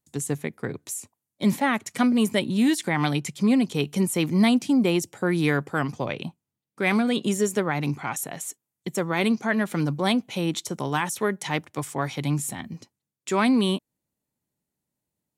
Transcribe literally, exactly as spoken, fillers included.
specific groups. In fact, companies that use Grammarly to communicate can save nineteen days per year per employee. Grammarly eases the writing process. It's a writing partner from the blank page to the last word typed before hitting send. Join me